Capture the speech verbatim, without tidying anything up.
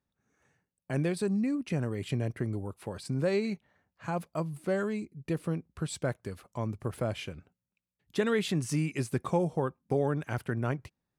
And there's a new generation entering the workforce, and they have a very different perspective on the profession. Generation Z is the cohort born after nineteen